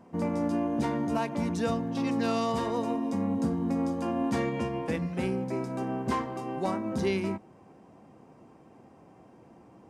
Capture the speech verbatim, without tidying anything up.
like you don't, you know, then maybe one day